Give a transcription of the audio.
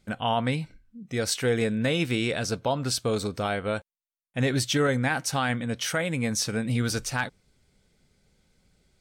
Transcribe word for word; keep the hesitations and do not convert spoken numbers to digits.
an army, the Australian Navy, as a bomb disposal diver, and it was during that time in a training incident he was attacked.